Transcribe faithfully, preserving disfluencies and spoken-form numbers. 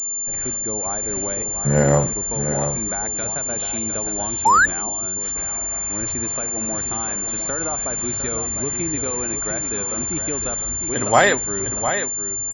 Could go either way. Yeah. Bwipo yeah. walking back, does have that Sheen double longsword now. Uh, we're going to see this fight one more time. Just started off by Busio looking to go in aggressive. Empty heals up with and Wyatt Root. And Wyatt Root.